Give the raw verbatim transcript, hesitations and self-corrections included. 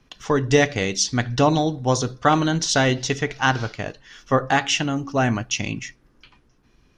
For decades, MacDonald was a prominent scientific advocate for action on climate change.